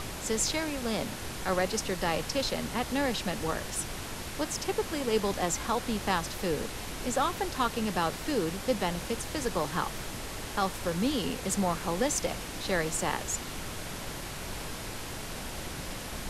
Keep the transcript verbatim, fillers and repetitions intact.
says Sherry Lynn, a registered dietitian at Nourishment Works. What's typically labeled as healthy fast food is often talking about food that benefits physical health. Health for me is more holistic, Sherry says.